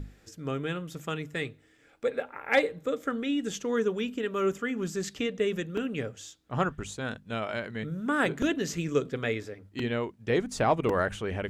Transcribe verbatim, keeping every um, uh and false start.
Momentum's a funny thing. But I, but for me, the story of the weekend in Moto three was this kid, David Munoz. one hundred percent. No, I mean... My goodness, he looked amazing. You know, David Salvador actually had a